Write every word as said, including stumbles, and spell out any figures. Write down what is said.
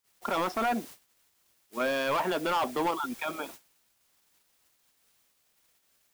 بكره مثلا و- واحنا بنلعب دومنا نكمل.